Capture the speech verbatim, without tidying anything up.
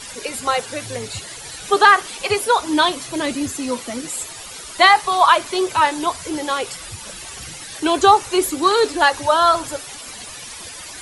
is my privilege. For that, it is not night when I do see your face. Therefore I think I am not in the night, nor doth this wood like worlds of